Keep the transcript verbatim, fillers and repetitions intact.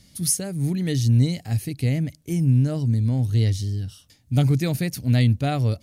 Tout ça, vous l'imaginez, a fait quand même énormément réagir. D'un côté, en fait, on a une part